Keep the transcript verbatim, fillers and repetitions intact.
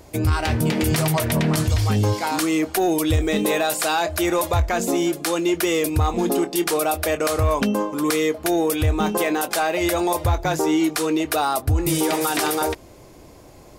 Luipu le menera sa kiro bakasi boni be mamu tuti bora pedorong. Luipu le makena tari yongo bakasi boni ba buni yonga nanga.